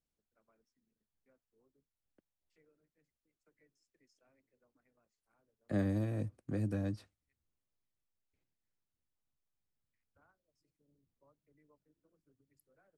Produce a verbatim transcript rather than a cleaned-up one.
Você trabalha assim o dia todo. Chega à noite, acho que a gente só quer desestressar, né? Quer dar uma relaxada, dar uma É, verdade. tá, assistir um foto ali, igual eu falei pra você, eu dormi esse horário,